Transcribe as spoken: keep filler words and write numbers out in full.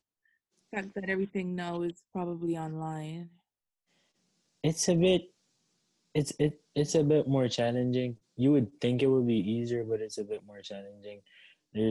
The fact that everything now is probably online. It's a bit, it's it it's a bit more challenging. You would think it would be easier, but it's a bit more challenging. There's